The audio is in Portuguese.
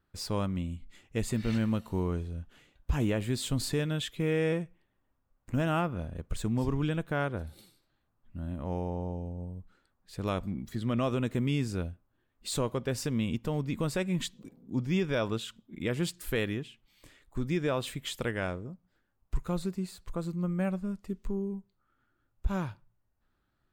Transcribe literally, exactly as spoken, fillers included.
só a mim. É sempre a mesma coisa. Pá, e às vezes são cenas que é... não é nada. É parecer uma borbulha na cara. Não é? Ou... sei lá, fiz uma nódoa na camisa. Isso só acontece a mim. Então o dia, conseguem o dia delas, e às vezes de férias, que o dia delas fique estragado por causa disso. Por causa de uma merda, tipo... pá...